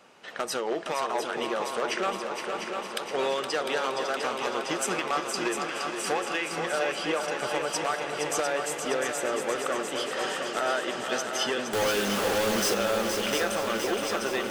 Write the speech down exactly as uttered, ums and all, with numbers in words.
ganz Europa, auch einige aus Deutschland. Und ja, wir haben uns einfach ein paar Notizen gemacht zu den Vorträgen äh, hier auf der Performance Marketing Insights, die euch jetzt der Wolfgang und ich äh, eben präsentieren wollen. Und äh, ich lege einfach mal los. Also den